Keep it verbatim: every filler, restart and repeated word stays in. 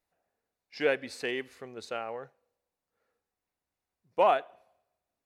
Should I be saved from this hour? But